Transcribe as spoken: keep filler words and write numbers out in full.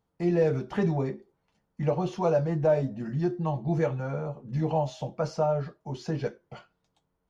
Élève très doué, il reçoit la médaille de lieutenant-gouverneur durant son passage au cégep.